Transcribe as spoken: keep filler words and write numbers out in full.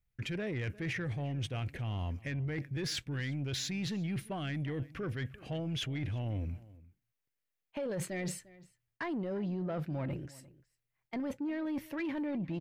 Today at Fisher Homes dot com and make this spring the season you find your perfect home sweet home. Hey listeners, I know you love mornings. And with nearly three hundred